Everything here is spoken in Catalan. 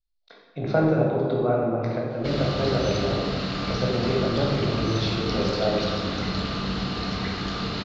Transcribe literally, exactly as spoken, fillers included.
Infante de Portugal maltractament del rei de León, esdevingué el germiner més xic de Israel.